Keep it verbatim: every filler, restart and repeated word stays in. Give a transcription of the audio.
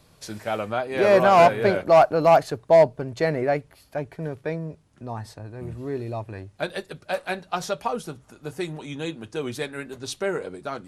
And Callum, that, yeah. Yeah, right no, there, I yeah. think like the likes of Bob and Jenny, they they couldn't have been nicer. They was really lovely. And and, and I suppose the the thing what you need them to do is enter into the spirit of it, don't you?